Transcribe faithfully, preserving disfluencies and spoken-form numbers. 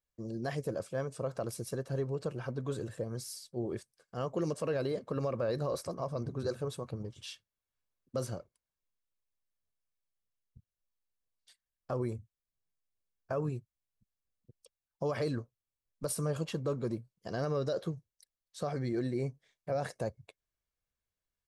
من ناحيه الافلام اتفرجت على سلسله هاري بوتر لحد الجزء الخامس ووقفت. انا كل ما اتفرج عليه كل مره بعيدها اصلا اقف عند الجزء الخامس وما اكملش، بزهق قوي قوي. هو حلو بس ما ياخدش الضجه دي. يعني انا لما بداته صاحبي بيقول لي ايه، يا بختك